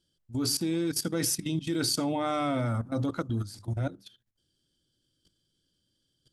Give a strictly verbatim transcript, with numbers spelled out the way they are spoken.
Você, você vai seguir em direção à, à Doca doze, correto?